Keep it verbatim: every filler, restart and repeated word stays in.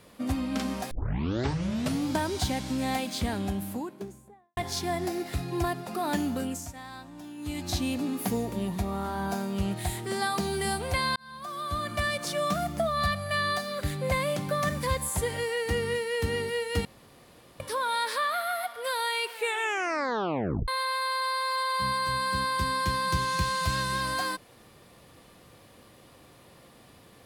Bám chặt Ngài chẳng phút xa chân, mắt con bừng sáng như chim phụng hoàng. Lòng nương náu nơi Chúa toàn năng, nay con thật sự thỏa hát ngợi khen.